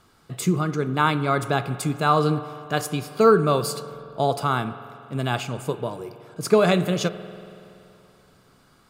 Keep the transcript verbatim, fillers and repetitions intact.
two hundred nine yards back in two thousand. That's the third most all-time in the National Football League. Let's go ahead and finish up.